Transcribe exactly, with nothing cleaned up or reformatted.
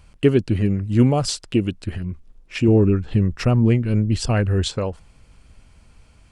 "Give it to him. You must give it to him," she ordered him, trembling and beside herself.